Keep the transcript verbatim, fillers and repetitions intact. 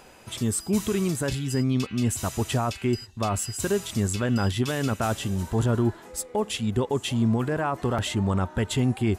S kulturním zařízením města Počátky vás srdečně zve na živé natáčení pořadu Z očí do očí moderátora Šimona Pečenky.